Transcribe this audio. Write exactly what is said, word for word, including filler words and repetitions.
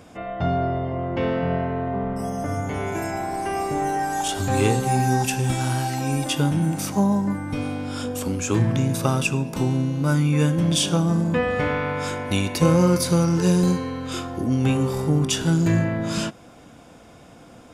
长夜里又吹来一阵风，枫树里发出铺满怨声。你的侧脸忽明忽沉。